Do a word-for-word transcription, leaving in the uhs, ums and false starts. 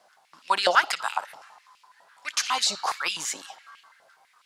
What do you like about it? What drives you crazy?